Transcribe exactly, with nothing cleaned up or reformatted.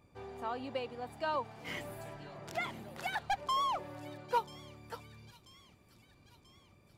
It's all you, baby. Let's go. Yes! Yes! Yes! Go!